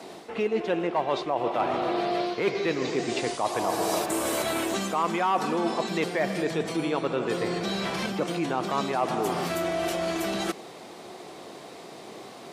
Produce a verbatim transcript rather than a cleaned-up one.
अकेले चलने का हौसला होता है, एक दिन उनके पीछे काफिला होता है। कामयाब लोग अपने फैसले से दुनिया बदल देते हैं, जबकि नाकामयाब लोग